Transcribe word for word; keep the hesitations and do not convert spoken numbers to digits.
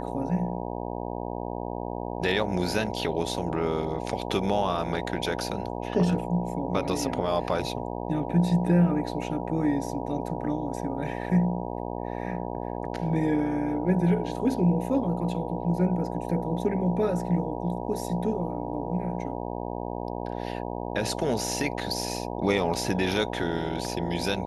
Croisé. D'ailleurs, Muzan qui ressemble fortement à Michael Jackson bah, dans sa première apparition. Il y a un petit air avec son chapeau et son teint tout blanc, c'est vrai. Mais euh, ouais, déjà, j'ai trouvé ce moment fort hein, quand il rencontre Muzan parce que tu t'attends absolument pas à ce qu'il le rencontre aussitôt dans, dans le manga, tu vois. Est-ce qu'on sait que... Ouais, on le sait déjà que c'est Muzan